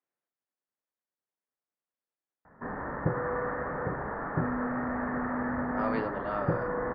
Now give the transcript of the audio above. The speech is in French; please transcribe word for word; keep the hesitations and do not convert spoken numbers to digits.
Ah oui, non, mais là, euh...